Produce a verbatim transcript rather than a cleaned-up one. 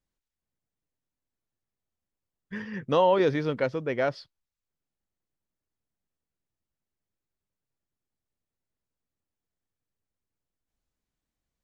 No, obvio, sí, son casos de gas.